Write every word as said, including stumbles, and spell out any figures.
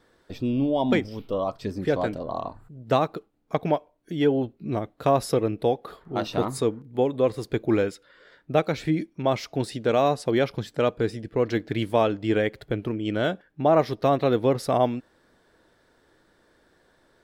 Deci nu am păi, avut acces niciodată la... Dacă, acum, eu, na, ca sărântoc, pot să, doar să speculez. Dacă aș fi, m-aș considera sau i-aș considera pe C D Projekt rival direct pentru mine, m-ar ajuta într-adevăr să am